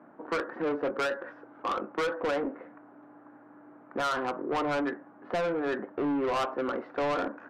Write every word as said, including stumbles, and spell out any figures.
Bricks and Bricks on Bricklink. Now I have one hundred, seven hundred eighty lots in my store.